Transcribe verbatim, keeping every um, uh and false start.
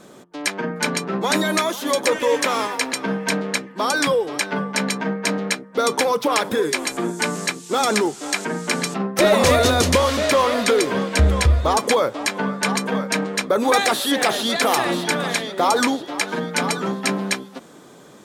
Manyana shoko toka malo be contrate nano le bon tonde bakwe benua kashika shika kalu